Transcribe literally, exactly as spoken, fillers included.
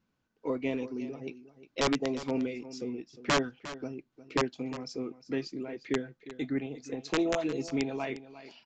organically, like everything is homemade, so it's pure, like pure twenty-one. So basically, like pure ingredients. And twenty-one is meaning like